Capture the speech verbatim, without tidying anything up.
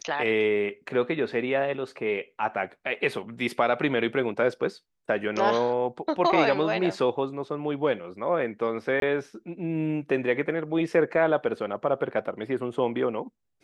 Claro. Eh, creo que yo sería de los que ataca, eh, eso, dispara primero y pregunta después. O sea, yo Ah, no, po- porque muy digamos bueno. mis ojos no son muy buenos, ¿no? Entonces mm, tendría que tener muy cerca a la persona para percatarme si es un zombie o no.